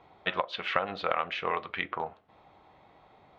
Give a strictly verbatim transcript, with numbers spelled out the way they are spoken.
made lots of friends there. I'm sure other people